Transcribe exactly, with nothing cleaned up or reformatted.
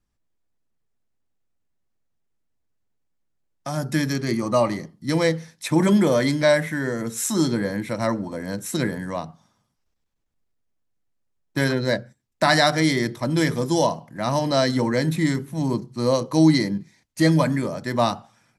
啊，对对对，有道理。因为求生者应该是四个人是还是五个人？四个人是吧？对对对，大家可以团队合作，然后呢，有人去负责勾引监管者，对吧？